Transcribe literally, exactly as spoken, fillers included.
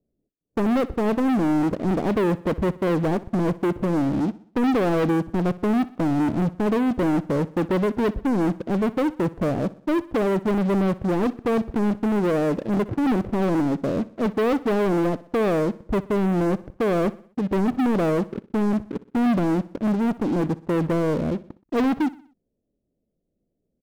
Some that travel manned and others that prefer wet, marshy terrain. Some varieties have a thin stem and feathery branches that give it the appearance of a horse's tail. Horsetail is one of the most widespread plants in the world and a common pollinizer. It grows well in wet soils, preferring moist forests, damp meadows, swamps, stream banks, and recently disturbed areas. A leafy